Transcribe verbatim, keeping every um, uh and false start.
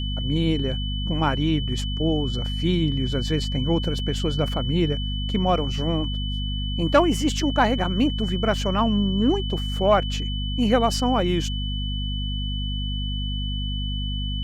família, com marido, esposa, filhos, às vezes tem outras pessoas da família que moram juntos. Então existe um carregamento vibracional muito forte em relação a isso.